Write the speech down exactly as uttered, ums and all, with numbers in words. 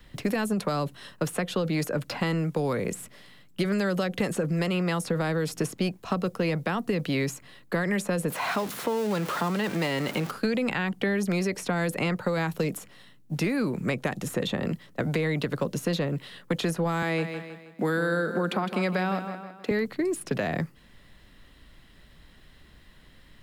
two thousand twelve of sexual abuse of ten boys. Given the reluctance of many male survivors to speak publicly about the abuse, Gartner says it's helpful when prominent men, including actors, music stars, and pro athletes, do make that decision, that very difficult decision, which is why we're we're talking about Terry Crews today.